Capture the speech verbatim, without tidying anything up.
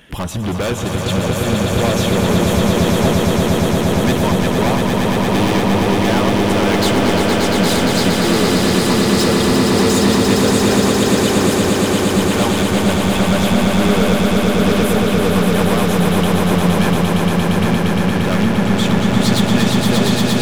Le principe de base, c'est effectivement de faire une croix sur le on met devant un miroir et on regarde sa réaction. C'est que des fois, comme ça tourne pour essayer de dépasser la partie sur le fond. Donc là, on a quand même la confirmation de l'éléphant qui voit dans le miroir, c'est quand on entend même. On arrive conscient de tout ce qu'on a essayé de faire.